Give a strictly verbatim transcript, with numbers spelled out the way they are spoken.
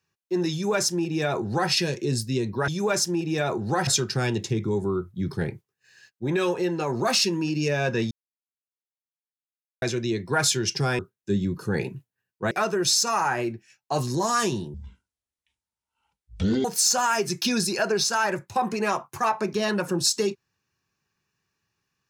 In the U S media, Russia is the aggressor. U S media, Russia are trying to take over Ukraine. We know in the Russian media, the guys are the aggressors trying the Ukraine, right? Other side of lying. Both sides accuse the other side of pumping out propaganda from state